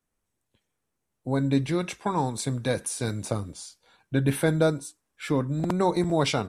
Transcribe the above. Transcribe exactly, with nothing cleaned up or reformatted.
When the judge pronounced him death sentence, the defendant showed no emotion.